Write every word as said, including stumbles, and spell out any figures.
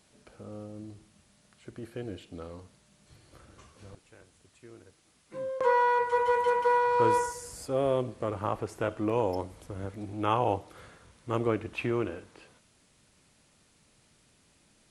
Um, should be finished now. No chance to tune it. So it's uh, about a half a step low. So I have now, now I'm going to tune it.